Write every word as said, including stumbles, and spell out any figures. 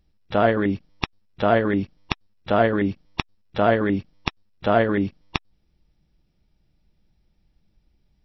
diary, diary, diary, diary, diary.